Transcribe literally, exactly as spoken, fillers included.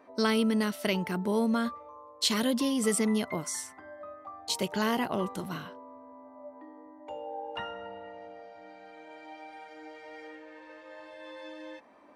Lymana Franka Bohma Čaroděj ze země Oz. Čte Klára Oltová.